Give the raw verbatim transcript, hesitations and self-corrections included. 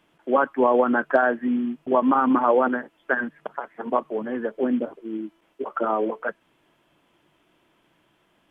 watu hawana kazi, wamama hawana nafasi ambapo wanaweza kwenda waka, waka